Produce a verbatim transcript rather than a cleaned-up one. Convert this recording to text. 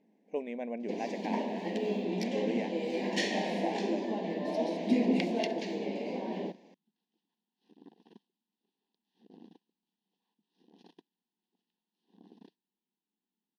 พรุ่งนี้มันวันหยุดราชการรู้หรือยัง